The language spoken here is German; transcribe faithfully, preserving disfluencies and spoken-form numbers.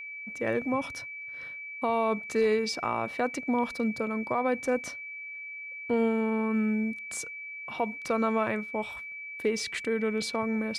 T L gemacht, habe das auch fertig gemacht und da dann gearbeitet und habe dann aber einfach festgestellt oder sagen müssen,